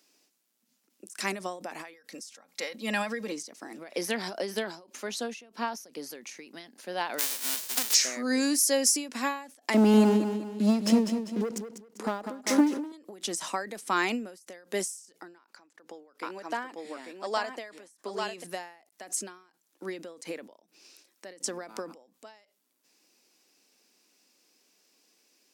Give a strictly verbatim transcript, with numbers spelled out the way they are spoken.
it's kind of all about how you're constructed. You know, everybody's different. Right. Is there is there hope for sociopaths? Like, is there treatment for that? Or is it mostly just therapy? True sociopath, I mean, you can, with, with proper treatment, which is hard to find. Most therapists are not comfortable working not with comfortable that. Working with a lot that. of therapists yeah. believe th- that that's not rehabilitatable, that it's irreparable. Wow. But